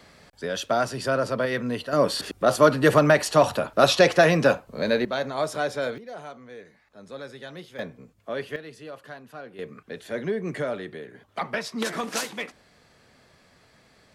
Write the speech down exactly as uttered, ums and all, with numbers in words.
Sehr spaßig sah das aber eben nicht aus. Was wolltet ihr von Macs Tochter? Was steckt dahinter? Wenn er die beiden Ausreißer wiederhaben will, dann soll er sich an mich wenden. Euch werde ich sie auf keinen Fall geben. Mit Vergnügen, Curly Bill. Am besten, ihr kommt gleich mit.